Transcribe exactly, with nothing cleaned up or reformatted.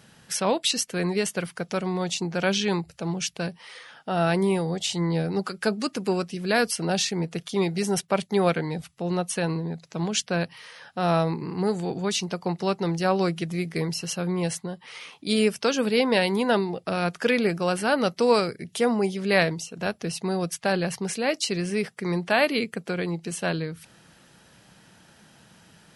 сообщество инвесторов, которым мы очень дорожим, потому что они очень, ну, как, как будто бы вот являются нашими такими бизнес-партнерами полноценными, потому что а, мы в, в очень таком плотном диалоге двигаемся совместно. И в то же время они нам а, открыли глаза на то, кем мы являемся, да, то есть мы вот стали осмыслять через их комментарии, которые они писали в